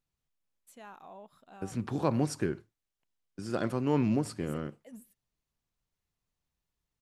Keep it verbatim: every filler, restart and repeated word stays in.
Ist ja auch, Das ist ein ähm, purer Muskel. Es ist einfach nur ein Muskel.